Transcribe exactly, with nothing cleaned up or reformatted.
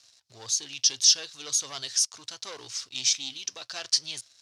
Głosy liczy trzech wylosowanych skrutatorów. Jeśli liczba kart nie